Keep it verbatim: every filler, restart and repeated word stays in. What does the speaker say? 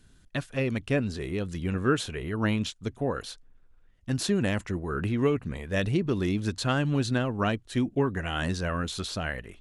F A Mackenzie of the university arranged the course, and soon afterward he wrote me that he believed the time was now ripe to organize our society.